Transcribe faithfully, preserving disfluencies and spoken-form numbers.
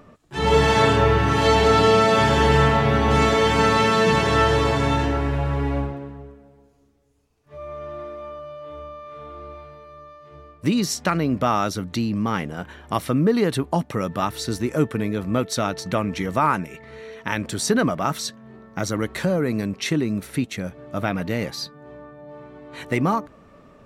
These stunning bars of D minor are familiar to opera buffs as the opening of Mozart's Don Giovanni, and to cinema buffs as a recurring and chilling feature of Amadeus. They mark